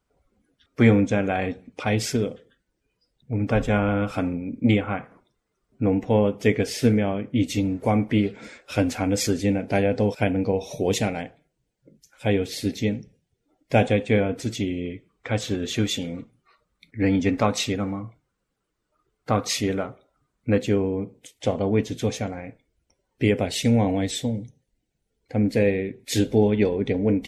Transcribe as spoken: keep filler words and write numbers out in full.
不用再来拍摄。我们大家很厉害，龙坡这个寺庙已经关闭很长的时间了，大家都还能够活下来，还有时间，大家就要自己开始修行。人已经到齐了吗？到齐了，那就找到位置坐下来，别把心往外送。他们在直播有一点问题。